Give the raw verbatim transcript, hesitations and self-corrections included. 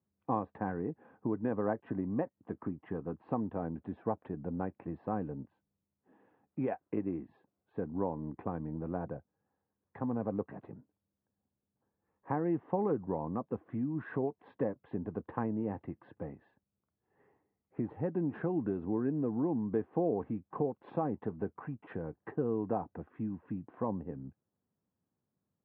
asked Harry, who had never actually met the creature that sometimes disrupted the nightly silence. "Yeah, it is," said Ron, climbing the ladder. "Come and have a look at him." Harry followed Ron up the few short steps into the tiny attic space. His head and shoulders were in the room before he caught sight of the creature curled up a few feet from him.